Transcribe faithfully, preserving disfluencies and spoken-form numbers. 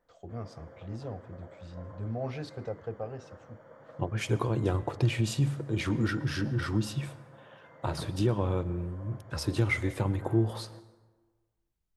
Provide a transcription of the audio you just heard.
Trop bien, c'est un plaisir en fait de cuisiner. De manger ce que tu as préparé, c'est fou. En vrai, je suis d'accord, il y a un côté jouissif, jou- jou- jou- jouissif à se dire, euh, à se dire, je vais faire mes courses.